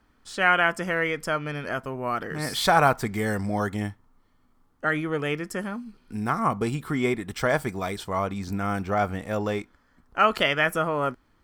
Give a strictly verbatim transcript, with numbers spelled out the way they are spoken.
Shout out to Harriet Tubman and Ethel Waters. Man, shout out to Garrett Morgan. Are you related to him? Nah, but he created the traffic lights for all these non-driving L A. Okay, that's a whole other...